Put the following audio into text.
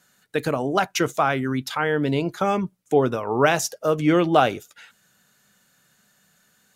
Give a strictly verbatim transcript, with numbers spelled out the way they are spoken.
that could electrify your retirement income for the rest of your life.